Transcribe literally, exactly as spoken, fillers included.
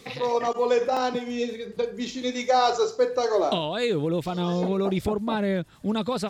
Sono napoletani vicini di casa, spettacolare. Oh, io volevo fare una, volevo riformare una cosa